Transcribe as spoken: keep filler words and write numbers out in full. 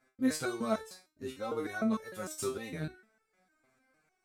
Mister White, ich glaube, wir haben noch etwas zu regeln.